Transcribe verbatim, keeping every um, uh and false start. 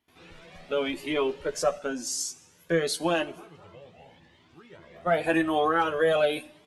Louis Hill picks up his first win. Great hitting all around, really.